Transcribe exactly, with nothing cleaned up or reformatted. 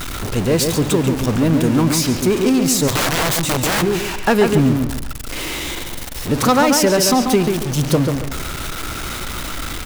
pédestre autour du problème de l'anxiété et il sera en studio avec nous. Le travail, c'est la santé, dit-on.